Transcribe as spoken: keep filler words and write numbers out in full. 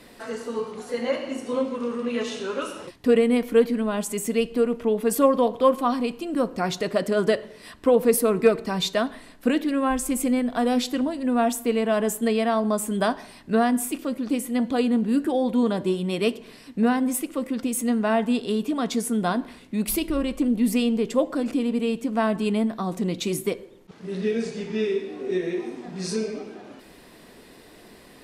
olduk bu sene. Biz bunun gururunu yaşıyoruz. Törene Fırat Üniversitesi Rektörü Profesör Doktor Fahrettin Göktaş da katıldı. Profesör Göktaş da Fırat Üniversitesi'nin araştırma üniversiteleri arasında yer almasında Mühendislik Fakültesi'nin payının büyük olduğuna değinerek, Mühendislik Fakültesi'nin verdiği eğitim açısından yüksek öğretim düzeyinde çok kaliteli bir eğitim verdiğinin altını çizdi. Bildiğiniz gibi e, bizim